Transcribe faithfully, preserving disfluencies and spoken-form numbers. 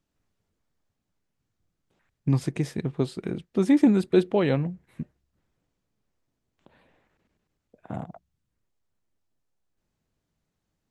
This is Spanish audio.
No sé qué sea, pues, es- pues sí, siendo es, es pollo, ¿no? Ah,